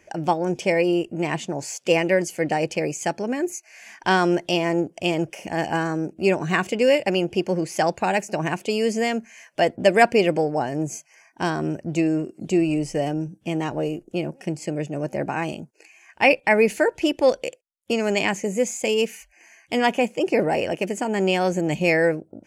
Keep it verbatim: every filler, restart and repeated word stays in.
voluntary national standards for dietary supplements, um, and and uh, um, you don't have to do it. I mean, people who sell products don't have to use them, but the reputable ones um, do do use them, and that way, you know, consumers know what they're buying. I, I refer people, you know, when they ask, is this safe? And like, I think you're right. Like if it's on the nails and the hair